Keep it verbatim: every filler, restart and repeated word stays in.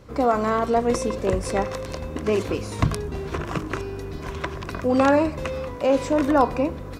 que van a dar la resistencia del peso. Una vez hecho el bloque,